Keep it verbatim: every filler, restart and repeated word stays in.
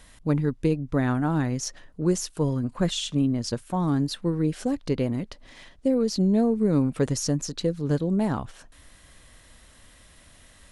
when her big brown eyes, wistful and questioning as a fawn's, were reflected in it, there was no room for the sensitive little mouth.